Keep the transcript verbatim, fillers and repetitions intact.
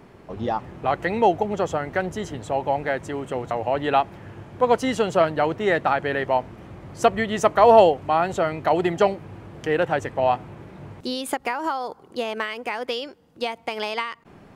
留意啊！嗱，警務工作上跟之前所講嘅照做就可以啦。不過資訊上有啲嘢帶俾你噃。十月二十九號晚上九點鐘，記得睇直播啊！二十九號夜晚九點，約定你啦。